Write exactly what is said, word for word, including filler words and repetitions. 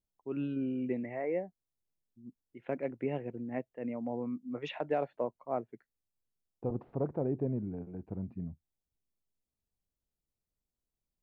كل نهاية يفاجئك بيها غير النهاية التانية، وما مفيش حد يعرف يتوقعها على فكرة. طب اتفرجت على ايه تاني ل- لتارانتينو؟